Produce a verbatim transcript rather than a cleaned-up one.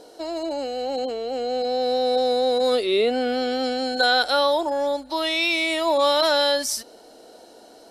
إن أرضي واسعة